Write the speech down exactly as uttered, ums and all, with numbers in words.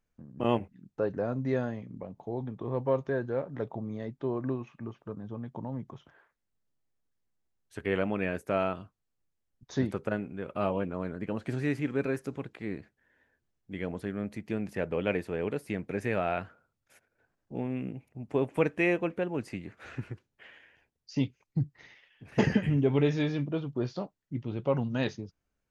Ah, en Tailandia, en Bangkok, en toda esa parte de allá, la comida y todos los, los planes son económicos. o sea que la moneda está, no Sí, está tan... de- Ah, bueno, bueno, digamos que eso sí sirve el resto porque, digamos, hay un sitio donde sea dólares o euros, siempre se va un, un fu- fuerte golpe al bolsillo. sí. Yo por eso hice un presupuesto y puse para un mes.